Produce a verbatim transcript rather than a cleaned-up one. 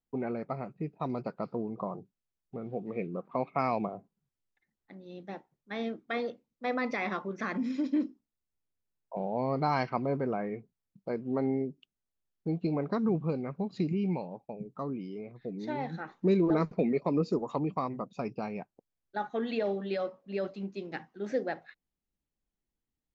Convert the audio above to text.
คุณอะไรปะฮะที่ทำมาจากการ์ตูนก่อนเหมือนผมเห็นแบบคร่าวๆมาอันนี้แบบไม่ไม่ไม่มั่นใจค่ะคุณซัน อ๋อได้ครับไม่เป็นไรแต่มันจริงๆมันก็ดูเพลินนะพวกซีรีส์หมอของเกาหลีไงครับผมใช่ค่ะไม่รู้แล้วนะผมมีความรู้สึกว่าเขามีความแบบใส่ใจอ่ะแล้วเขาเลียวเลียวเลียวจริงๆอะรู้สึกแบบ